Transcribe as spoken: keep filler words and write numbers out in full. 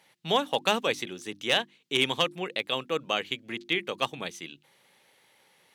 মই সকাহ পাইছিলোঁ যেতিয়া এই মাহত মোৰ একাউণ্টত বাৰ্ষিক বৃত্তিৰ টকা সোমাইছিল।